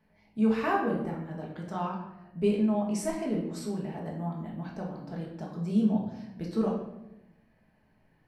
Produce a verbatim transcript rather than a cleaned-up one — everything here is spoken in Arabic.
يحاول دعم هذا القطاع بأنه يسهل الوصول لهذا النوع من المحتوى عن طريق تقديمه بطرق